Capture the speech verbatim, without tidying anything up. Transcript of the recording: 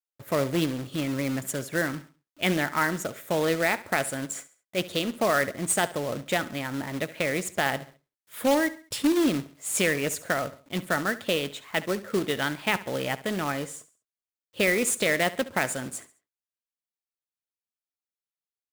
before leaving he and Remus's room. In their arms of fully wrapped presents, they came forward and set the load gently on the end of Harry's bed. Fourteen! Sirius crowed, and from her cage, Hedwig hooted unhappily at the noise. Harry stared at the presents,